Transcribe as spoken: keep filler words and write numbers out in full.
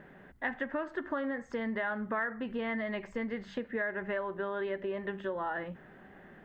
After post-deployment stand-down, Barb began an extended shipyard availability at the end of July.